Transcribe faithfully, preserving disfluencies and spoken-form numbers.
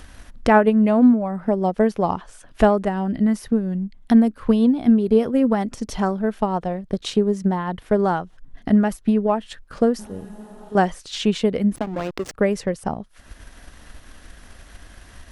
Doubting no more her lover's loss, fell down in a swoon, and the queen immediately went to tell her father that she was mad for love, and must be watched closely, lest she should in some way disgrace herself.